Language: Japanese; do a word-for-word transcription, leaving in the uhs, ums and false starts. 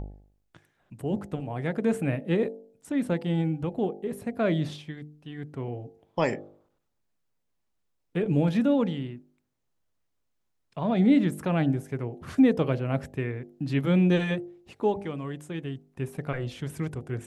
僕と真逆ですね。え、つい最近、どこ、え、世界一周っていうと、はい。え、文字通り、あんまイメージつかないんですけど、船とかじゃなくて、自分で飛行機を乗り継いで行って世界一周するってことです